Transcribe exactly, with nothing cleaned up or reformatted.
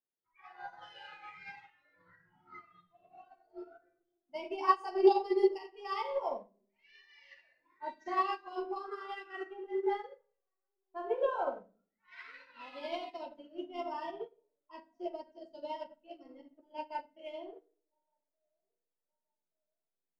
देखिए आप सभी लोग मिल करके आए हो। अच्छा कौन कौन आया करके मिलकर? सभी लोग। अरे तो ठीक है भाई, अच्छे बच्चे सुबह उठ के मंजन पूजा करते हैं।